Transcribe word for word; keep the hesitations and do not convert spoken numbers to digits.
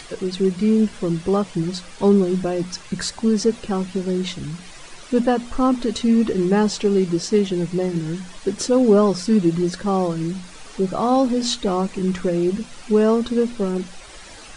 that was redeemed from bluffness only by its exquisite calculation. With that promptitude and masterly decision of manner that so well suited his calling, with all his stock in trade well to the front,